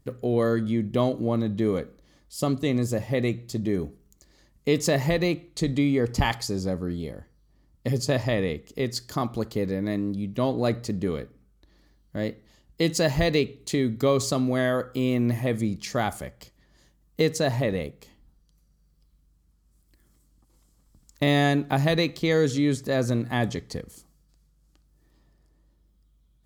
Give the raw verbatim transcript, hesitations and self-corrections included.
or you don't want to do it. Something is a headache to do. It's a headache to do your taxes every year. It's a headache. It's complicated and you don't like to do it, right? It's a headache to go somewhere in heavy traffic. It's a headache. And a headache here is used as an adjective.